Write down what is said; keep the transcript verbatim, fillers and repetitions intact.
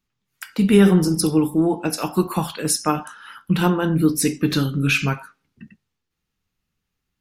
Die Beeren sind sowohl roh als auch gekocht essbar und haben einen würzig-bitteren Geschmack.